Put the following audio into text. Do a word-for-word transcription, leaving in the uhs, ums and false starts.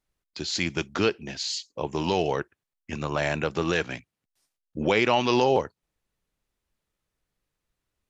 to see the goodness of the Lord in the land of the living. Wait on the Lord.